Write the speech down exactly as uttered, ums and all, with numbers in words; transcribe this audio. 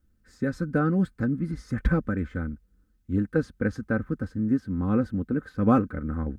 سیاستدان اوس تمہ وز سٮ۪ٹھاہ پریشان ییٚلہ تس پریسہٕ طرفہٕ تسٕندس مالس متعلق سوال کرنہٕ آو۔